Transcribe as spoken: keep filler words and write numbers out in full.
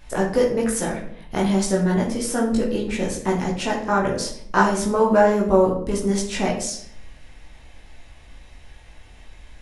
A good mixer and has the magnetism to interest and attract others are his most valuable business traits.